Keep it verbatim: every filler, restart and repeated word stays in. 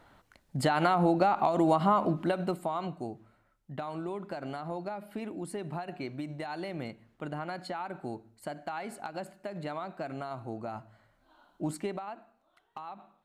जाना होगा और वहाँ उपलब्ध फॉर्म को डाउनलोड करना होगा। फिर उसे भर के विद्यालय में प्रधानाचार्य को सत्ताईस अगस्त तक जमा करना होगा। उसके बाद आप